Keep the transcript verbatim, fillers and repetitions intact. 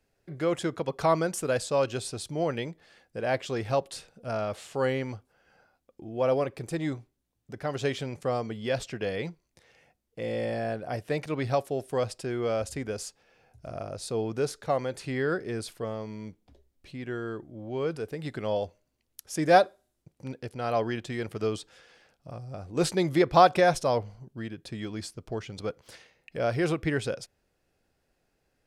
go to a couple of comments that I saw just this morning that actually helped uh, frame what I want to continue the conversation from yesterday. And I think it'll be helpful for us to uh, see this. Uh, so this comment here is from Peter Woods. I think you can all see that. If not, I'll read it to you. And for those uh, listening via podcast, I'll read it to you, at least the portions. But uh, here's what Peter says.